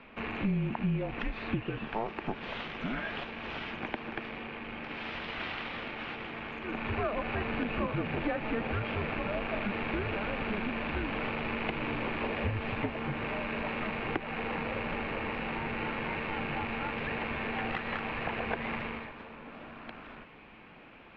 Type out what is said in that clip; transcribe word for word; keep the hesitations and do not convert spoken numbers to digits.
Et, et en plus, c'est que... En fait, il y a deux choses.